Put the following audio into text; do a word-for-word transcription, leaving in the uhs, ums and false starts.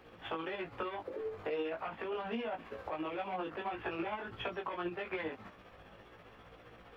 sobre esto. Eh, hace unos días, cuando hablamos del tema del celular, yo te comenté que